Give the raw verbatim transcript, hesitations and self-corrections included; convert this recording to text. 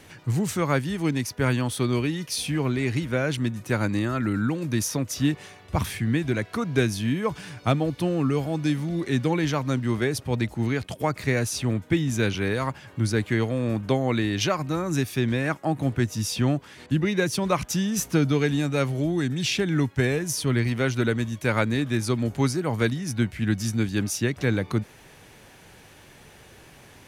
vous fera vivre une expérience onorique sur les rivages méditerranéens le long des sentiers parfumés de la Côte d'Azur. À Menton, le rendez-vous est dans les jardins Biovès pour découvrir trois créations paysagères. Nous accueillerons dans les jardins éphémères en compétition hybridation d'artistes d'Aurélien Davroux et Michel Lopez. Sur les rivages de la Méditerranée, des hommes ont posé leurs valises depuis le dix-neuvième siècle. La Côte